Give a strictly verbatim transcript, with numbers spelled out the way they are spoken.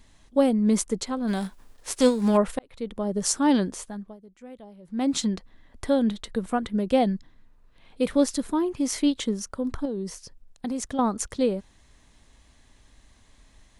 When Mister Challoner, still more affected by the silence than by the dread I have mentioned, turned to confront him again, it was to find his features composed and his glance clear.